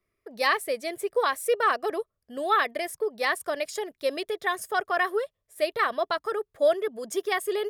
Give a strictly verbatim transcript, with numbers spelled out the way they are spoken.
Gas ଏଜେନ୍ସିକୁ ଆସିବା ଆଗରୁ ନୂଆ ଆଡ୍ରେସ୍‌କୁ ଗ୍ୟାସ୍ କନେକ୍ସନ୍ କେମିତି ଟ୍ରାନ୍ସଫର୍ କରାହୁଏ, ସେଇଟା ଆମ ପାଖରୁ ଫୋନ୍‌ରେ ବୁଝିକି ଆସିଲେନି!